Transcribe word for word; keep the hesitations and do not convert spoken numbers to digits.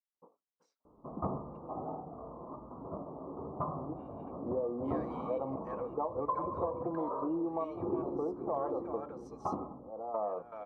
E aí, e aí era muito legal. Eu tive só comer uma doze horas, assim. Era